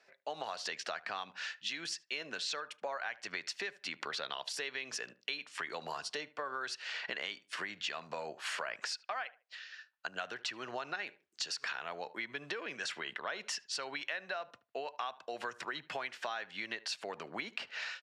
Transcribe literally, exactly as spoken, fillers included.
Omaha Steaks dot com. Juice in the search bar activates fifty percent off savings and eight free Omaha Steak Burgers and eight free Jumbo Franks. All right, another two-in-one night. Just kind of what we've been doing this week, right? So we end up up over three point five units for the week.